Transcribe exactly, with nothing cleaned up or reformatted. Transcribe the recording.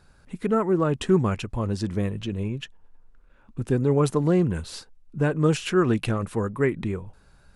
He could not rely too much upon his advantage in age. But then there was the lameness. That must surely count for a great deal.